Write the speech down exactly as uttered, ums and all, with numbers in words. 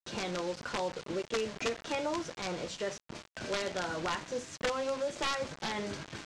candles called Wicked Drip candles, and it's just where the wax is spilling over the sides, and